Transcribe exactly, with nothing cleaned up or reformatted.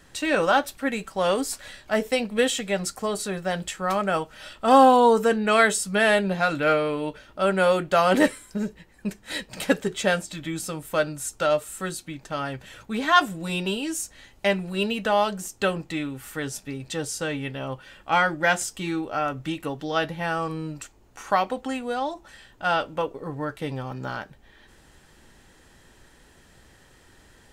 too. That's pretty close. I think Michigan's closer than Toronto. Oh, the Norsemen. Hello. Oh no, Don. Get the chance to do some fun stuff. Frisbee time. We have weenies, and weenie dogs don't do frisbee, just so you know. Our rescue uh, beagle bloodhound probably will, uh, but we're working on that.